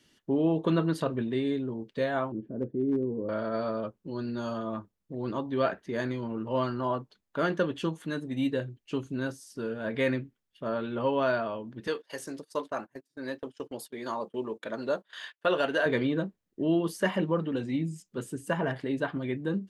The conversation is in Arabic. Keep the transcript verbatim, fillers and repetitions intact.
وكنا بنسهر بالليل وبتاع ومش عارف ايه و... ون... ونقضي وقت يعني، واللي هو نقعد كمان. انت بتشوف ناس جديدة، بتشوف ناس أجانب، فاللي هو بت- بتحس انت فصلت عن حتة ان انت بتشوف مصريين على طول والكلام ده. فالغردقة جميلة، والساحل برضو لذيذ، بس الساحل هتلاقيه زحمة جدا.